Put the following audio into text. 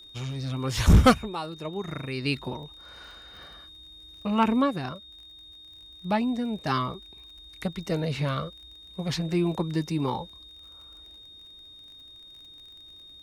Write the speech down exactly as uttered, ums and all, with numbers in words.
els unitats amb l'armada, ho trobo ridícul. L'armada va intentar capitanejar el que se'n deia un cop de timó.